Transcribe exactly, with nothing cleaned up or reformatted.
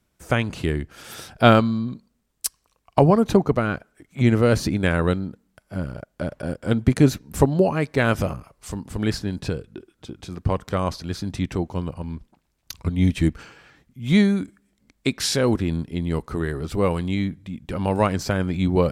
Thank you. Um, I want to talk about university now, and uh, uh, and because from what I gather from, from listening to, to to the podcast and listening to you talk on on on YouTube, you excelled in, in your career as well. And you, am I right in saying that you were